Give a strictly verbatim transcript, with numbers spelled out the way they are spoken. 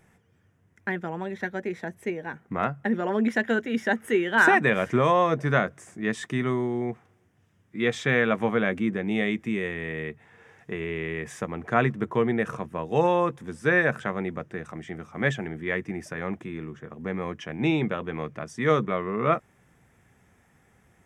אני כבר לא מרגישה כזאת אישה צעירה. מה? אני כבר לא מרגישה כזאת אישה צעירה. בסדר, את לא, את יודעת, יש כאילו, יש לבוא ולהגיד, אני הייתי אה, אה, סמנכלית בכל מיני חברות וזה, עכשיו אני בת חמישים וחמש, אני מביאה איתי ניסיון כאילו של הרבה מאוד שנים, בהרבה מאוד תעשיות, בלה בלה בלה.